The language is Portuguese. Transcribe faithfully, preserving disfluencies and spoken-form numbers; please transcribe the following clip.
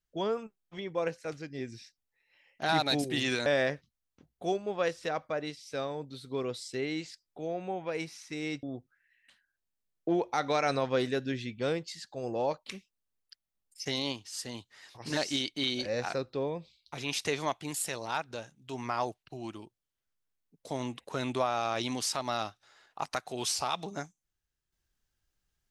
quando eu vim embora dos Estados Unidos. Ah, na Tipo, despedida. é, como vai ser a aparição dos Goroseis, como vai ser o, o- agora a nova Ilha dos Gigantes com o Loki. Sim, sim. Né, Nossa, E, e essa a, eu tô. a gente teve uma pincelada do mal puro quando, quando a Imo-sama atacou o Sabo, né?